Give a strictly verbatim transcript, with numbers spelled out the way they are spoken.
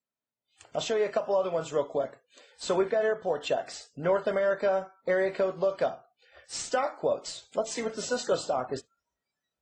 I'll show you a couple other ones real quick. So we've got airport checks. North America, area code lookup. Stock quotes. Let's see what the Cisco stock is.